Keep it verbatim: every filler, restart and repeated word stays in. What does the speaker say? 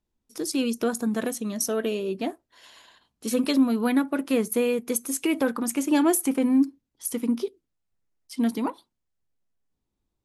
Esto sí he visto bastantes reseñas sobre ella. Dicen que es muy buena porque es de, de este escritor, ¿cómo es que se llama? Stephen, Stephen King, si no estoy mal.